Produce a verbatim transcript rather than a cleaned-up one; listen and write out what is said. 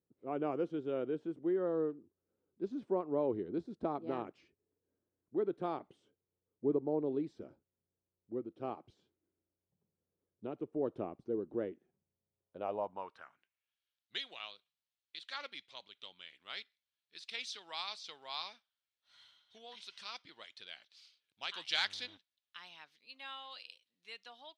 Oh no, this is uh, this is we are, this is front row here. This is top yeah. notch. We're the tops. We're the Mona Lisa. We're the tops. Not the Four Tops. They were great, and I love Motown. Meanwhile, it's got to be public domain, right? Is Que Sera Sera? Who owns the copyright to that? Michael I, Jackson? I have, you know, the the whole